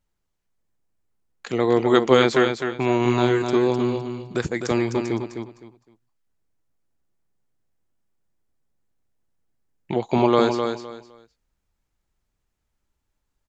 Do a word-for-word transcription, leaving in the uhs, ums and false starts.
Que luego como que puede ser como una virtud o un defecto al mismo tiempo. ¿Vos cómo lo ves?